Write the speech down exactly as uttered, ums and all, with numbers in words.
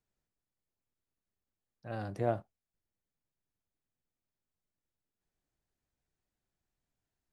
À thế à?